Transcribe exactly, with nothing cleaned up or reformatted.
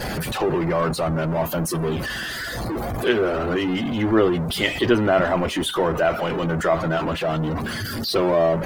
total yards on them offensively. Uh, you really can't. It doesn't matter how much you score at that point when they're dropping that much on you. So uh,